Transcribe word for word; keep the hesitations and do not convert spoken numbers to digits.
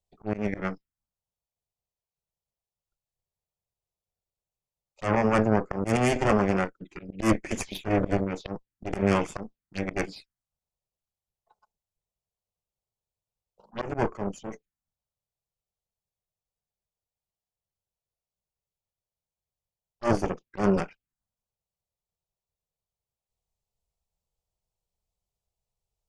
Hmm, tamam hadi bakalım. Benim iyidir ama genel kültürüm. Gidip hiçbir şey bilmiyorsam, bilmiyorsam ne gideriz. Hadi bakalım sor. Hazırım. Gönder.